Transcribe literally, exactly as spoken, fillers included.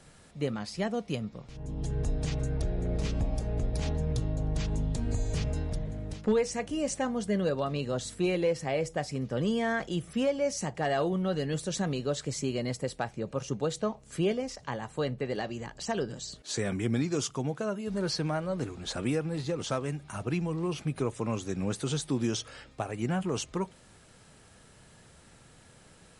Demasiado tiempo. Pues aquí estamos de nuevo, amigos, fieles a esta sintonía y fieles a cada uno de nuestros amigos que siguen este espacio. Por supuesto, fieles a la fuente de la vida. Saludos. Sean bienvenidos como cada día de la semana, de lunes a viernes, ya lo saben, abrimos los micrófonos de nuestros estudios para llenar los pro...